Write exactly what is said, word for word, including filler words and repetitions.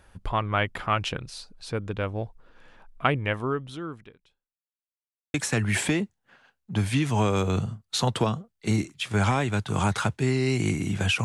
"Upon my conscience," said the devil, "I never observed it." Et que ça lui fait de vivre euh, sans toi. Et tu verras, il va te rattraper et il va changer.